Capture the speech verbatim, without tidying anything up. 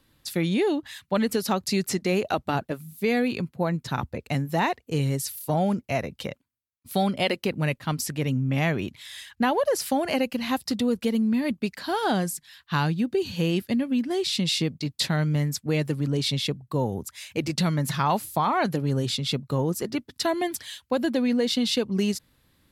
For you, wanted to talk to you today about a very important topic, and that is phone etiquette. Phone etiquette when it comes to getting married. Now, what does phone etiquette have to do with getting married? Because how you behave in a relationship determines where the relationship goes. It determines how far the relationship goes. It determines whether the relationship leads